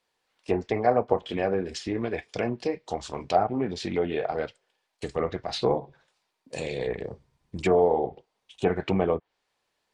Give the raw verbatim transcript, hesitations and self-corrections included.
Quien tenga la oportunidad de decirme de frente, confrontarlo y decirle, oye, a ver, ¿qué fue lo que pasó? Eh, yo quiero que tú me lo